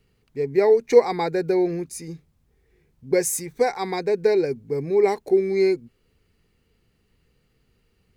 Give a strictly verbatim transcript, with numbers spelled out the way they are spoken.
biabiawo tso amadedewo ŋuti. Gbe si ƒe amadede le gbemu la ko ŋue.